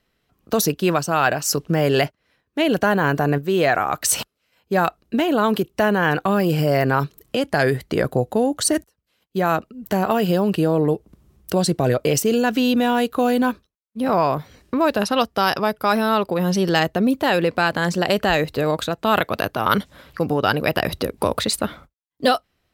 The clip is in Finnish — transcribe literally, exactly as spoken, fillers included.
Tosi kiva saada sut meille, meillä tänään tänne vieraaksi. Ja meillä onkin tänään aiheena etäyhtiökokoukset. Ja tämä aihe onkin ollut tosi paljon esillä viime aikoina. Joo. Voitaisiin aloittaa vaikka ihan alkuun ihan sillä, että mitä ylipäätään sillä etäyhtiökokouksella tarkoitetaan, kun puhutaan niin kuin etäyhtiökokouksista? No